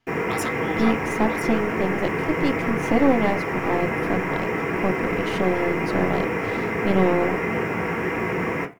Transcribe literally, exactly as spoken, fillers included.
be accepting things that could be considered as bribe from like corporations or like, you know,